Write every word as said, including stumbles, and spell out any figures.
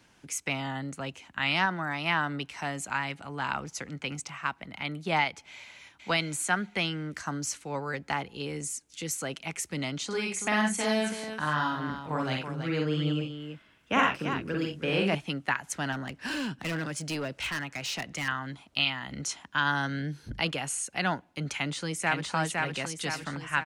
expand. Like, I am where I am because I've allowed certain things to happen. And yet, when something comes forward that is just like exponentially expansive, um, or like really, yeah, it can be really big, I think that's when I'm like, oh, I don't know what to do. I panic, I shut down. And um, I guess I don't intentionally sabotage, but I guess just from having